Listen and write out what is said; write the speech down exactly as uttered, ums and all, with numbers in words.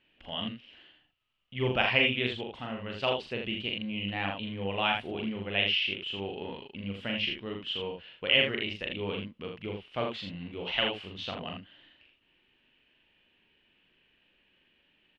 upon your behaviours, what kind of results they'll be getting you now in your life or in your relationships or, or in your friendship groups or whatever it is that you're in, you're focusing on, your health and so on.